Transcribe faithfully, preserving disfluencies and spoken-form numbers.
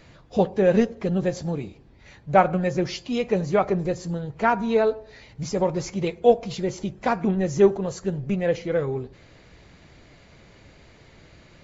hotărât că nu veți muri. Dar Dumnezeu știe că în ziua când veți mânca de el, vi se vor deschide ochii și veți fi ca Dumnezeu cunoscând binele și răul.